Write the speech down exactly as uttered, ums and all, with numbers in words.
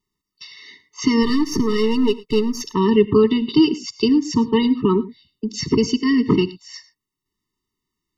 Several surviving victims are reportedly still suffering from its physical effects.